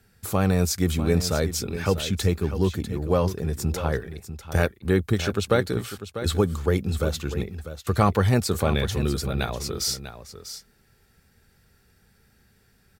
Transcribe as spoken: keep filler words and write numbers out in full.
Finance gives you Finance insights gives you and insights helps you take a look at your wealth in its entirety. That big picture perspective is what great investors need for comprehensive financial news and analysis.